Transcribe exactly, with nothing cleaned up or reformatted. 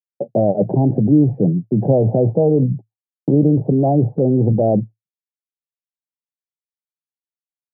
uh, contribution, because I started reading some nice things about